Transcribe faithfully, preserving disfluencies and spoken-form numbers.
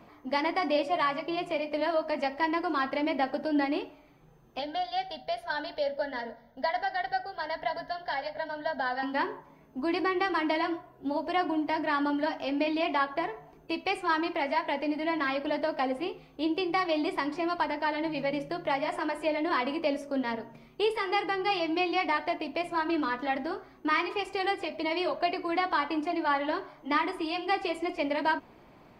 ఘనత దేశ రాజకీయ చరిత్రలో ఒక జక్కన్నకు మాత్రమే దక్కుతుందని ఎమ్మెల్యే తిప్పేస్వామి పేర్కొన్నారు. గడప గడపకు మన ప్రభుత్వం కార్యక్రమంలో భాగంగా గుడిబండ మండలం మూపురగుంట గ్రామంలో ఎమ్మెల్యే డాక్టర్ తిప్పేస్వామి ప్రజా ప్రతినిధుల నాయకులతో కలిసి ఇంటింటా వెళ్లి సంక్షేమ పథకాలను వివరిస్తూ ప్రజా సమస్యలను అడిగి తెలుసుకున్నారు. ఈ సందర్భంగా ఎమ్మెల్యే డాక్టర్ తిప్పేస్వామి మాట్లాడుతూ మేనిఫెస్టోలో చెప్పినవి ఒక్కటి కూడా పాటించని వారిలో నాడు సీఎంగా చేసిన చంద్రబాబు